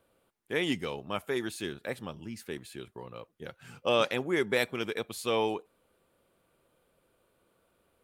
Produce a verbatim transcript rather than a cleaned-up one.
There you go. My favorite series. Actually, my least favorite series growing up. Yeah. Uh, and we're back with another episode.